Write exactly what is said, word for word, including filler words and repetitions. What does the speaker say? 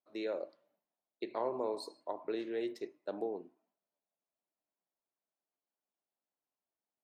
the Earth. It almost obliterated the Moon.